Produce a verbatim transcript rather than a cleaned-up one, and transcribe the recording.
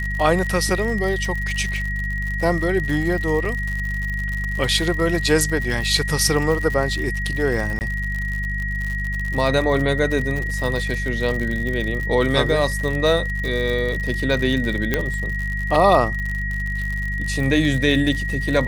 aynı tasarımı böyle çok küçükten böyle büyüğe doğru aşırı böyle cezbediyor. Yani işte tasarımları da bence etkiliyor yani. Madem Olmega dedin, sana şaşıracağım bir bilgi vereyim. Olmega Tabii. aslında e, tekila değildir, biliyor musun? Aa. İçinde yüzde elli iki tekila